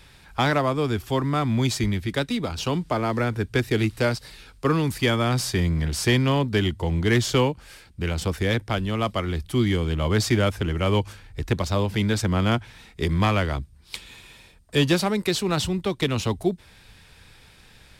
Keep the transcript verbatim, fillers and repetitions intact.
ha agravado de forma muy significativa. Son palabras de especialistas pronunciadas en el seno del Congreso de la Sociedad Española para el Estudio de la Obesidad, celebrado este pasado fin de semana en Málaga. Eh, ya saben que es un asunto que nos ocupa.